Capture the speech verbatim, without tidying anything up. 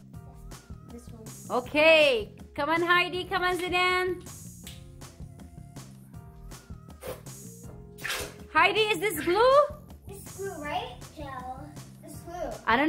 This one. Okay. Come on, Heidi. Come on, Zidane. Heidi, is this glue? It's glue, right? No. It's glue. I don't know.